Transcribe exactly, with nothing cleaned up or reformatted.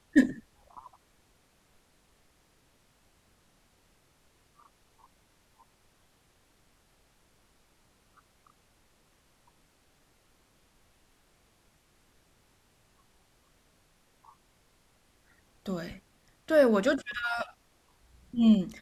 对，对，我就觉得，嗯，